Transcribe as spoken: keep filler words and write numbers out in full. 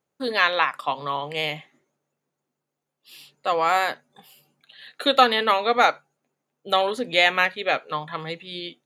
คืองานหลักของน้องไง แต่ว่า คือตอนเนี้ยน้องก็แบบ น้องรู้สึกแย่มากที่แบบน้องทำให้พี่